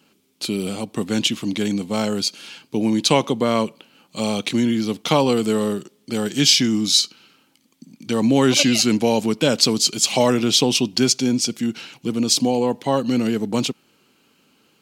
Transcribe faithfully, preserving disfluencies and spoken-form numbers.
to help prevent you from getting the virus. But when we talk about uh, communities of color, there are there are issues. There are more issues involved with that. So it's it's harder to social distance if you live in a smaller apartment or you have a bunch of.